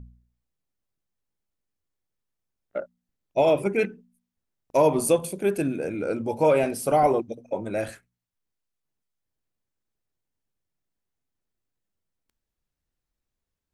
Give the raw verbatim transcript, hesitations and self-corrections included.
اه فكره. اه بالظبط، فكره ال- ال- البقاء، يعني الصراع على البقاء من الاخر.